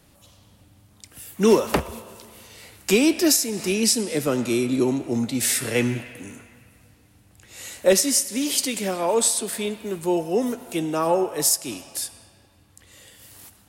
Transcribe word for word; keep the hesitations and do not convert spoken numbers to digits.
Nur geht es in diesem Evangelium um die Fremden. Es ist wichtig herauszufinden, worum genau es geht.